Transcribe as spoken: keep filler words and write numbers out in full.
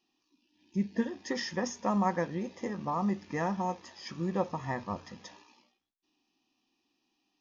Die dritte Schwester Margarete war mit Gerhard Schröder verheiratet.